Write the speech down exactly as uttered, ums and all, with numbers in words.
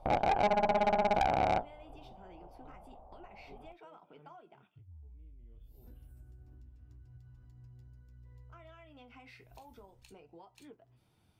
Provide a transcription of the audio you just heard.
V N V 机是它的一个催化剂，我们把时间稍微往回倒一点。二零二零年开始，欧洲、美国、日本